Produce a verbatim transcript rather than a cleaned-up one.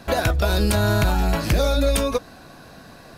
Dabana.